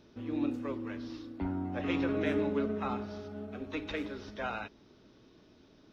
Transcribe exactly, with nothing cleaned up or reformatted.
Human progress. The hate of men will pass, and dictators die.